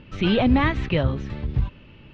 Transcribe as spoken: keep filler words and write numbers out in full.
see and math skills,